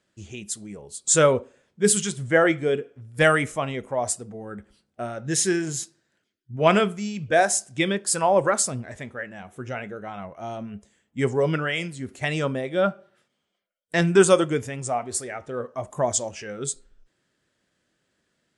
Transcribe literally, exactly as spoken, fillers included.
He hates wheels. So this was just very good, very funny across the board. Uh, this is one of the best gimmicks in all of wrestling, I think, right now for Johnny Gargano. Um, you have Roman Reigns, you have Kenny Omega, and there's other good things, obviously, out there across all shows.